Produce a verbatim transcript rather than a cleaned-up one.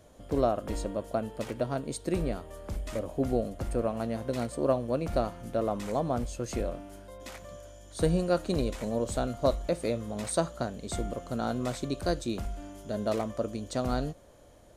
tular disebabkan pendedahan istrinya berhubung kecurangannya dengan seorang wanita dalam laman sosial. Sehingga kini pengurusan Hot F M mengesahkan isu berkenaan masih dikaji dan dalam perbincangan